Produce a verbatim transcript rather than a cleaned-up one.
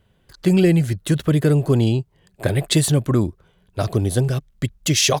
Earthing లేని విద్యుత్ పరికరం కొని, కనెక్ట్ చేసినప్పుడు నాకు నిజంగా పిచ్చి షాక్.